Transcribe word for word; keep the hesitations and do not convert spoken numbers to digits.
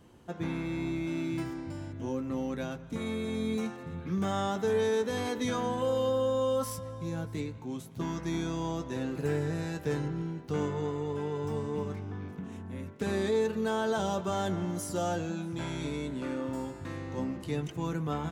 David, honor a ti, Madre de Dios, y a ti, custodio del Redentor. Eterna alabanza al niño con quien forma